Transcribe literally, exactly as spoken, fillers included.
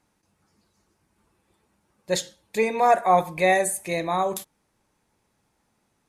The streamer of gas came out.